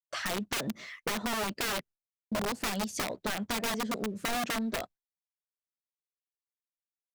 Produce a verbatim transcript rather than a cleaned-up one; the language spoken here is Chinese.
台本，然后每个人模仿一小段，大概就是五分钟的。